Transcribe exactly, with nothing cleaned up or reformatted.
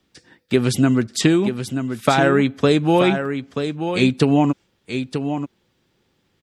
Give us number two. Give us number two. Fiery Playboy. Fiery Playboy. Eight to one. Eight to one.